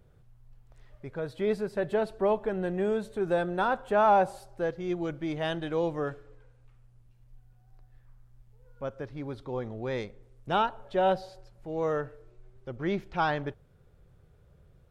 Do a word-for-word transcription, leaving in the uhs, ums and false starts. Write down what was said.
Because Jesus had just broken the news to them, not just that he would be handed over, but that he was going away. Not just for the brief time, but